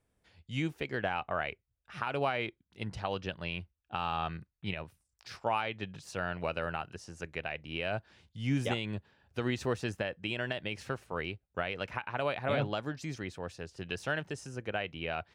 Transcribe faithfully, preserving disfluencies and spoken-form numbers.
You figured out, all right, how do I intelligently, um, you know, try to discern whether or not this is a good idea using yep. the resources that the internet makes for free, right? Like, how, how do I how do yeah. I leverage these resources to discern if this is a good idea